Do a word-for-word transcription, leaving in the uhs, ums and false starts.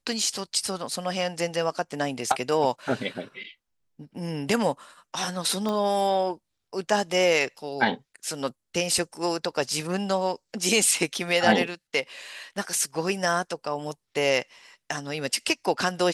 当にそっち、その、その辺全然分かってないんですけど、はいはい。うん、でも、あの、その歌で、こう、はい。その転職とか自分の人生決めらはい。れるって、なんかすごいなとか思って、あの、今ちょ結構感動